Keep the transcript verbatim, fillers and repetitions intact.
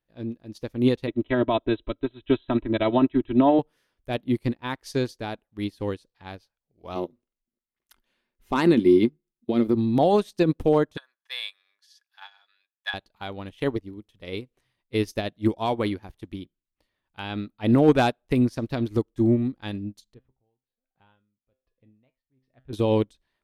and, and Stephanie are taking care about this, but this is just something that I want you to know, that you can access that resource as well. Finally, one of the most important things um, that I want to share with you today is that you are where you have to be. Um, I know that things sometimes look doom and difficult, um, but in next week's episode,